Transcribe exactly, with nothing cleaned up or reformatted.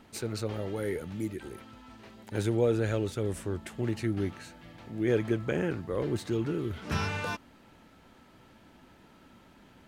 sent us on our way immediately. As it was, they held us over for twenty-two weeks. We had a good band, bro. We still do.